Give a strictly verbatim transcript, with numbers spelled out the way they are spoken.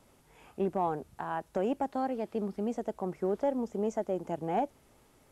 Λοιπόν, α, το είπα τώρα γιατί μου θυμήσατε κομπιούτερ, μου θυμήσατε ίντερνετ.